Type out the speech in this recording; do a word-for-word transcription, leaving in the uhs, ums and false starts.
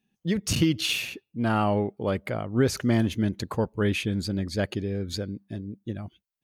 you teach now like uh, risk management to corporations and executives and, and, you know,